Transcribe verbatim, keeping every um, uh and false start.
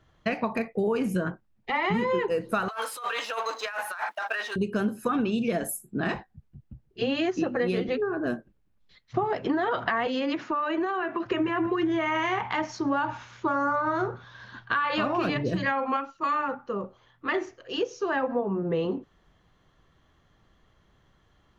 É qualquer coisa, de, É, eh, falando sobre jogos de azar que está prejudicando famílias, né? isso, E, e ele prejudica. nada. Foi, não, aí ele foi, não, é porque minha mulher é sua fã, aí eu queria Olha, tirar uma foto. Mas isso é o momento